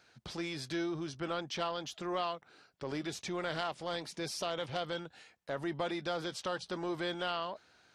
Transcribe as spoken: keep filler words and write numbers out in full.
Please Do, who's been unchallenged throughout. The lead is two and a half lengths this side of Heaven. Everybody Does It starts to move in now.